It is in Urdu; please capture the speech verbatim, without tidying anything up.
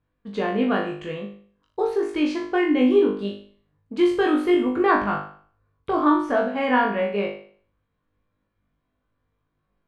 جانے والی ٹرین اس اسٹیشن پر نہیں رکی جس پر اسے رکنا تھا، تو ہم سب حیران رہ گئے۔